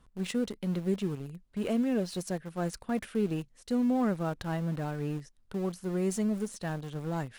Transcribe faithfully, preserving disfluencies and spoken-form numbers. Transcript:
we should, individually, be emulous to sacrifice quite freely still more of our time and our ease towards the raising of the standard of life.